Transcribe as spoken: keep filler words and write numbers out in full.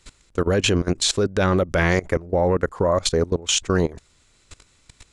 The regiment slid down a bank and wallowed across a little stream.